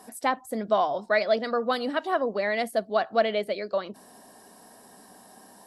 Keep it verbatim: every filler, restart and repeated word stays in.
steps involved, right? Like number one, you have to have awareness of what, what it is that you're going through.